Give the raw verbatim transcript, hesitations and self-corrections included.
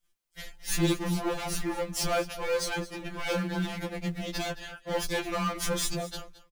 Friedensüberführung zweitausend in die höher gelegene Gebiete auf dem nahen Festland.